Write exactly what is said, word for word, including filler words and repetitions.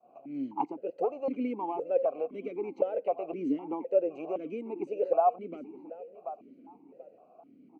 अच्छा, फिर थोड़ी देर के लिए मवाजना कर लेते हैं कि अगर ये चार कैटेगरीज हैं, डॉक्टर, इंजीनियर, अगेन मैं किसी के खिलाफ नहीं बात